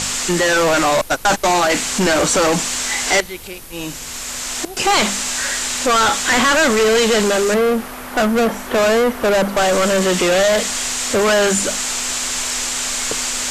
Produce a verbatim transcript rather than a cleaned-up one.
know and all that. That's all I know, so educate me. Okay. Well, I have a really good memory of this story, so that's why I wanted to do it. It was